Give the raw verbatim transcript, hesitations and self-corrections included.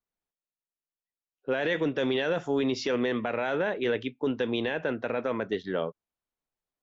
L'àrea contaminada fou inicialment barrada i l'equip contaminat enterrat al mateix lloc.